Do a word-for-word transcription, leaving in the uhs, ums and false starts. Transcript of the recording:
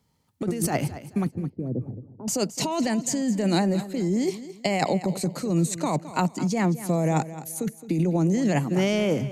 Och det är så här, man kan göra det själv. Alltså ta den tiden och energi eh, och också kunskap att jämföra fyrtio långivare. Nej.